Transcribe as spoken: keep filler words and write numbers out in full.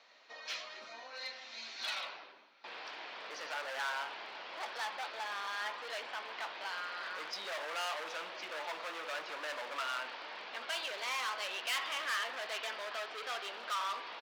幾時生你啊？得啦得啦，知你心急啦。你知就好啦，好想知道康康要究竟跳咩舞噶嘛。咁不如咧，我哋而家聽下佢哋嘅舞蹈指導點講。